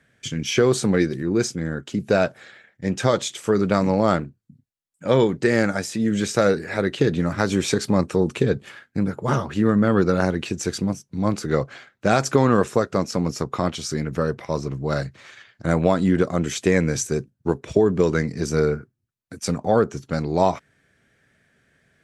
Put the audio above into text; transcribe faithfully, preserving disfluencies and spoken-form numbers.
and show somebody that you're listening, or keep that in touch further down the line. Oh, Dan, I see you just had, had a kid. You know, how's your six month old kid? And like, wow, he remembered that I had a kid six months months ago. That's going to reflect on someone subconsciously in a very positive way. And I want you to understand this, that rapport building is a, it's an art that's been lost